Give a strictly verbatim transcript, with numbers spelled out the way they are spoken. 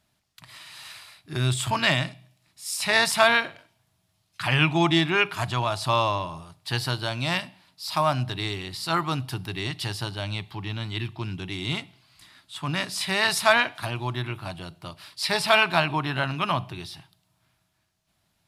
손에 세 살 갈고리를 가져와서 제사장의 사환들이, 서번트들이, 제사장이 부리는 일꾼들이 손에 세 살 갈고리를 가져왔다. 세 살 갈고리라는 건 어떻겠어요?